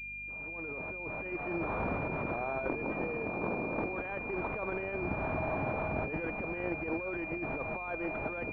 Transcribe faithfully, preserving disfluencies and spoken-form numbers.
This is one of the fill stations. Uh, this is Fort Atkins coming in. They're going to come in and get loaded using a five inch direct